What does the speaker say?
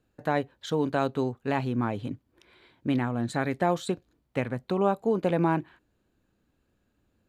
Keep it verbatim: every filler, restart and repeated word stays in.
tai suuntautuu lähimaihin. Minä olen Sari Taussi. Tervetuloa kuuntelemaan